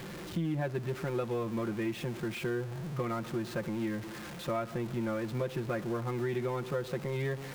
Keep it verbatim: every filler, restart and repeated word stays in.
he has a different level of motivation for sure going on to his second year. So I think, you know, as much as like we're hungry to go into our second year,